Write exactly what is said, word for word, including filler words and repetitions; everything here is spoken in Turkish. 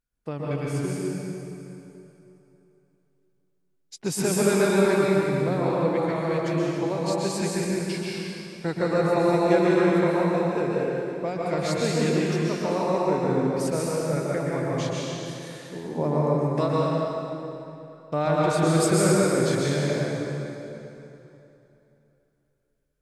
Neresi? İşte seven eleman'a gittim ben. Orada bir kahve içmiş falan. İşte sekiz buçuk kadar falan geliyorum falan dedi. Ben kaçta yedi buçukta falan oradaydım. Bir saat erken varmışım. Bana daha, daha önce söylesene de